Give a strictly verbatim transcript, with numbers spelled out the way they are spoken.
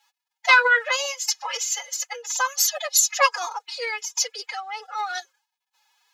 There were raised voices, and some sort of struggle appeared to be going on.